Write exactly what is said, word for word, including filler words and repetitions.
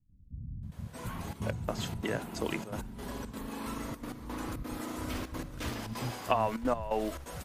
That's, yeah, totally fair. Oh no.